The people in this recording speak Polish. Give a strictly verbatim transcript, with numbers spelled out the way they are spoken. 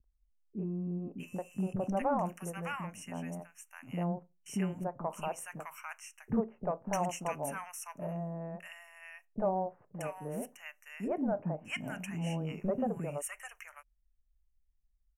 I, I tak nie poznawałam się, że jestem w stanie się, się zakochać, zakochać tak, czuć to całą czuć sobą. To, całą sobą. E, to, wtedy, to wtedy jednocześnie, jednocześnie mój zegar biologiczny